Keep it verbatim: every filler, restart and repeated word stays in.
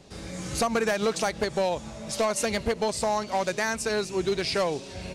somebody that looks like Pitbull starts singing Pitbull song, all the dancers will do the show.